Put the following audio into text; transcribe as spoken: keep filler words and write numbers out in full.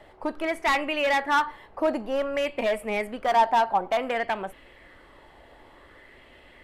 खुद के लिए स्टैंड भी ले रहा था, खुद गेम में तहस नहस भी कर रहा था, कंटेंट दे रहा था, मस्त